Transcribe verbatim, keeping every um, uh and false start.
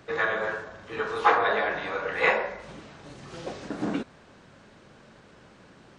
விகரகர் திரு புஷ்பராஜ அண்ணியவர்களே,